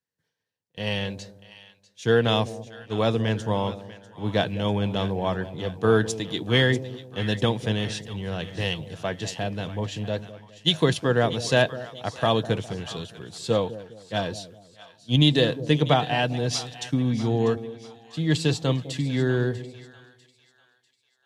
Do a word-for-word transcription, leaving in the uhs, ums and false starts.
And sure enough, the weatherman's wrong. We got no wind on the water. You have birds that get wary and that don't finish, and you're like, dang, if I just had that motion duck decoy spurter out in the set, I probably could have finished those birds. So, guys, you need to think about adding this to your to your system, to your